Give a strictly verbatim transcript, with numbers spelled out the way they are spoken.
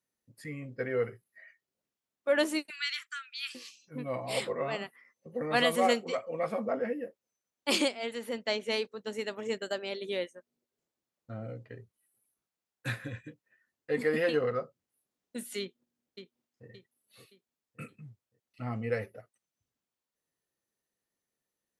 sin interiores. Pero sin medias también. No, pero, bueno, pero una, bueno, sandal, sesenta... una, una sandalia es ella. El sesenta y seis punto siete por ciento también eligió eso. Ah, ok. El que dije yo, ¿verdad? Sí, sí, sí, sí. Ah, mira esta.